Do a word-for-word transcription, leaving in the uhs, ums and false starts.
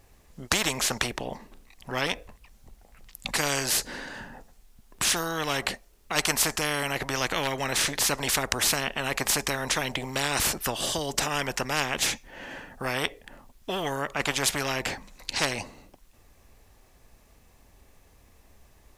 beating some people, right? Because sure, like, I can sit there and I can be like, oh, I want to shoot seventy-five percent, and I could sit there and try and do math the whole time at the match, right? Or I could just be like, hey,